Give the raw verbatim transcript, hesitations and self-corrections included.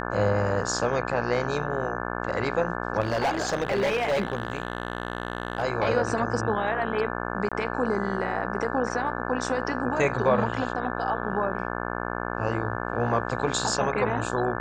آه السمكة اللي هي نيمو تقريبا، ولا لا ايوه السمكة اللي اللي هي هي بتاكل دي؟ ايوه ايوه ايوه السمكة بتاكل نيمو الصغيرة اللي هي بتاكل ال... بتاكل السمك، وكل شوية تكبر تقوم وتكبر. واكلة سمكة أكبر. ايوه، وما بتاكلش صح السمكة ام كده؟ شوك.